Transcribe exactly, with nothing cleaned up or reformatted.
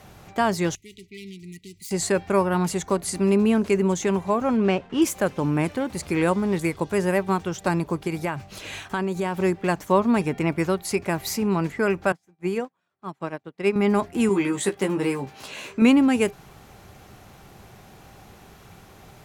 Κοιτάζει ως πρώτο πλάνο αντιμετώπισης πρόγραμμα συσκότησης μνημείων και δημοσίων χώρων με ίστατο μέτρο τις κυλιόμενες διακοπές ρεύματος στα νοικοκυριά. Άνοιγε αύριο η πλατφόρμα για την επιδότηση καυσίμων Fuel Pass δύο, αφορά το τρίμηνο Ιουλίου-Σεπτεμβρίου. Μήνυμα για